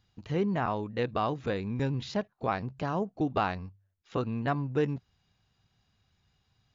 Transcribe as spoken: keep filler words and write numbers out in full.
Thế nào để bảo vệ ngân sách quảng cáo của bạn? Phần năm bên